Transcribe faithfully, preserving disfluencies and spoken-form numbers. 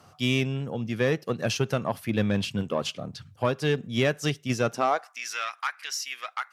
gehen um die Welt und erschüttern auch viele Menschen in Deutschland. Heute jährt sich dieser Tag, dieser aggressive Akt